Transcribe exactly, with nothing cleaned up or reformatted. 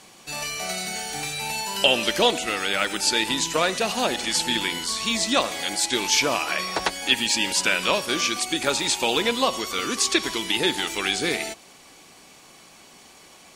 On the contrary, I would say he's trying to hide his feelings. He's young and still shy. If he seems standoffish, it's because he's falling in love with her. It's typical behavior for his age.